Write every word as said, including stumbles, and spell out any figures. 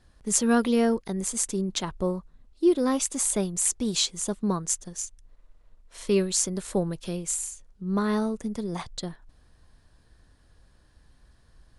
The Seraglio and the Sistine Chapel utilized the same species of monsters, fierce in the former case, mild in the latter.